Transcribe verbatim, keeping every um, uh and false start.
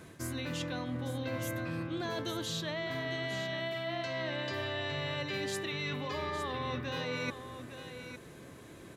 Слишком пуст на душе, лишь тревога.